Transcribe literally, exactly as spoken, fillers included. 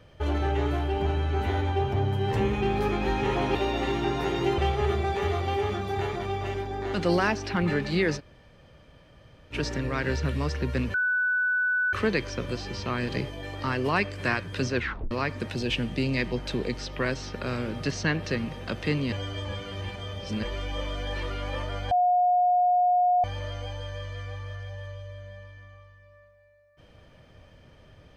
For the last hundred years, interesting writers have mostly been critics of the society. I like that position. I like the position of being able to express uh, dissenting opinion. Isn't it?